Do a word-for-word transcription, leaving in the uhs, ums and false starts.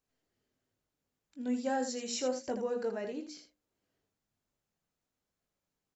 ну я же еще с тобой говорить